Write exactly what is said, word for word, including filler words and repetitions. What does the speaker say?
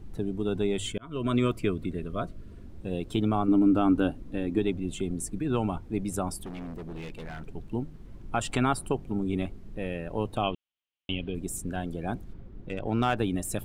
tabi burada yaşayan Roma-Niotyahu dili de var. E, kelime anlamından da e, görebileceğimiz gibi Roma ve Bizans döneminde buraya gelen toplum. Aşkenaz toplumu yine e, Orta Avrupa bölgesinden gelen. E, onlar da yine Sefard